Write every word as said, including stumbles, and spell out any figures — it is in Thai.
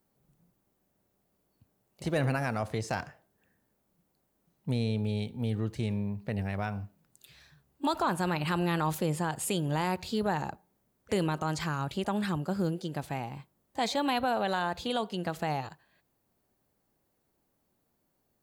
ที่เป็นพนักงานออฟฟิศอะมีมีมีรูทีนเป็นยังไงบ้างเมื่อก่อนสมัยทำงานออฟฟิศอะสิ่งแรกที่แบบตื่นมาตอนเช้าที่ต้องทำก็คือกินกาแฟแต่เชื่อไหมเวลาที่เรากินกาแฟ